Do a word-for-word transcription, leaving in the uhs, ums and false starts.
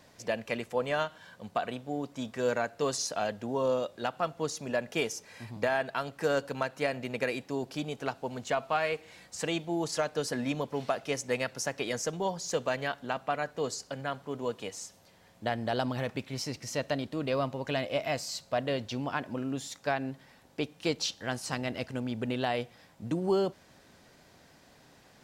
dan California empat ribu tiga ratus lapan puluh sembilan kes dan angka kematian di negara itu kini telah pun mencapai seribu seratus lima puluh empat kes dengan pesakit yang sembuh sebanyak lapan ratus enam puluh dua kes. Dan dalam menghadapi krisis kesihatan itu, Dewan Perwakilan A S pada Jumaat meluluskan pakej rancangan ekonomi bernilai dua